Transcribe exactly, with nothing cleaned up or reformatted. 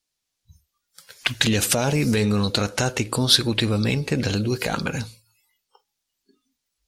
Tutti gli affari vengono trattati consecutivamente dalle due camere.